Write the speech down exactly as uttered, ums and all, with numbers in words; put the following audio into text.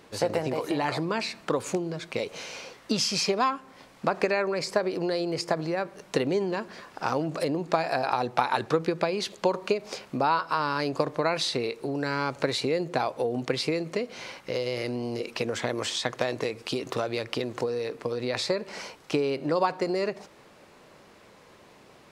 setenta y cinco, las más profundas que hay. Y si se va, va a crear una, una inestabilidad tremenda a un, en un, al, al propio país, porque va a incorporarse una presidenta o un presidente eh, que no sabemos exactamente quién, todavía quién puede, podría ser, que no va a tener